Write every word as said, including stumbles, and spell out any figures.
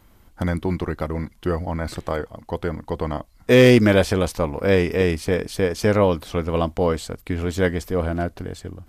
hänen Tunturikadun työhuoneessa tai kotona? Ei meillä sellaista ollut. Ei, ei. Se, se, se rooli oli tavallaan poissa. Että kyllä se oli selkeästi ohjaajanäyttelijä silloin.